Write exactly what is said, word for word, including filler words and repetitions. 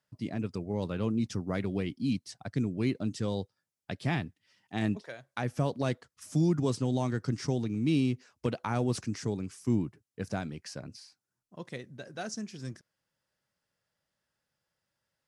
the end of the world. I don't need to right away eat. I can wait until I can. And okay. I felt like food was no longer controlling me, but I was controlling food, if that makes sense. Okay, Th- that's interesting.